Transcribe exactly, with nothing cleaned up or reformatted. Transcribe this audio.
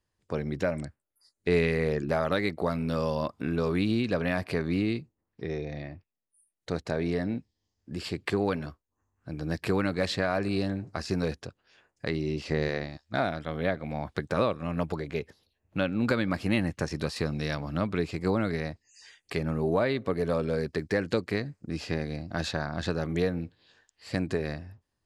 por invitarme. Eh, la verdad que cuando lo vi, la primera vez que vi eh, Todo está bien, dije, qué bueno, ¿entendés? Qué bueno que haya alguien haciendo esto. Ahí dije, nada, lo veía como espectador, ¿no? No porque que, no, nunca me imaginé en esta situación, digamos, ¿no? Pero dije, qué bueno que, que en Uruguay, porque lo, lo detecté al toque, dije que haya, haya también gente